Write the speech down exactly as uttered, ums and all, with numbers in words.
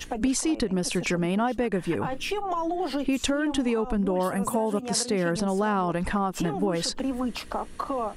"Be seated, Mister Germain, I beg of you." He turned to the open door and called up the stairs in a loud and confident voice,